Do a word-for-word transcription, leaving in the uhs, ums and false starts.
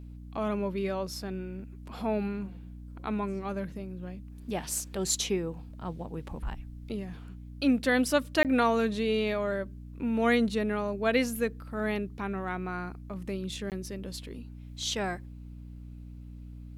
automobiles and home, among other things, right? Yes, those two are what we provide. Yeah. In terms of technology or more in general, what is the current panorama of the insurance industry? Sure.